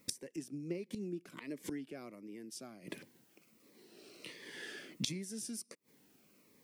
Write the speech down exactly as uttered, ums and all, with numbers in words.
that is making me kind of freak out on the inside. Jesus is